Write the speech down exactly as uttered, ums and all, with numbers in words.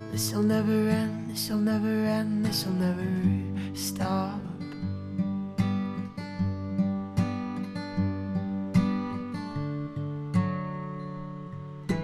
This'll never end, this'll never end, this'll never stop.